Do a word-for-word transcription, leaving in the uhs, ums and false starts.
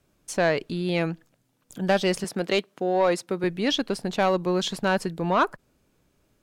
И даже если смотреть по эс пэ бэ бирже, то сначала было шестнадцать бумаг,